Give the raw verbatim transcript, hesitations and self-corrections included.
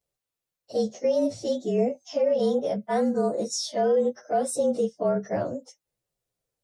A green figure carrying a bundle is shown crossing the foreground.